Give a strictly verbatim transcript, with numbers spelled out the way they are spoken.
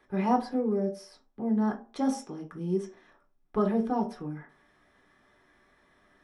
Perhaps her words were not just like these, but her thoughts were.